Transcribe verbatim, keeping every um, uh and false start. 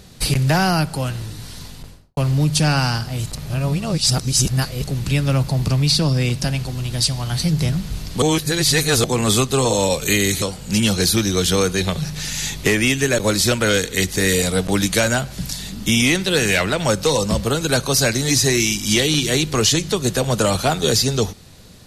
agendada con, con mucha... Bueno, vino cumpliendo los compromisos de estar en comunicación con la gente, ¿no? Bueno, ustedes llegan con nosotros, eh, Niño Jesús, digo yo, que tengo, edil de la coalición este, republicana, y dentro de, hablamos de todo, ¿no? Pero entre las cosas lindas dice, y, y hay, hay proyectos que estamos trabajando y haciendo